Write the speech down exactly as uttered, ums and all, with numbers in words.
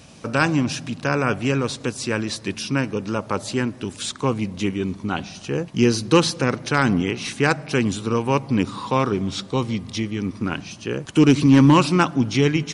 Zadaniem szpitala wielospecjalistycznego dla pacjentów z COVID dziewiętnaście jest dostarczanie świadczeń zdrowotnych chorym z COVID dziewiętnaście, których nie można udzielić